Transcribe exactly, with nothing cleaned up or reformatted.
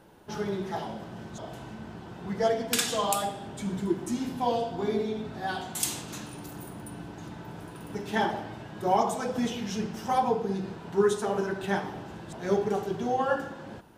training count. We got to get this dog to, to a default waiting at the kennel. Dogs like this usually probably burst out of their kennel. I open up the door,